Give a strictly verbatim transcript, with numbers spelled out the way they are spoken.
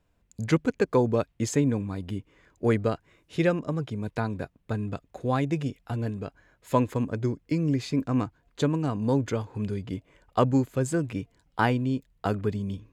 ꯙ꯭ꯔꯨꯄꯗ ꯀꯧꯕ ꯏꯁꯩ ꯅꯣꯡꯃꯥꯏꯒꯤ ꯑꯣꯏꯕ ꯍꯤꯔꯝ ꯑꯃꯒꯤ ꯃꯇꯥꯡꯗ ꯄꯟꯕ ꯈ꯭ꯋꯥꯏꯗꯒꯤ ꯑꯉꯟꯕ ꯐꯪꯐꯝ ꯑꯗꯨ ꯏꯪ ꯂꯤꯁꯤꯡ ꯑꯃ ꯆꯝꯉꯥ ꯃꯧꯗ꯭ꯔꯥ ꯍꯨꯝꯗꯣꯏꯒꯤ ꯑꯕꯨ ꯐꯖꯜꯒꯤ ꯑꯥꯏꯟ ꯏ ꯑꯛꯕꯔꯤꯅꯤ꯫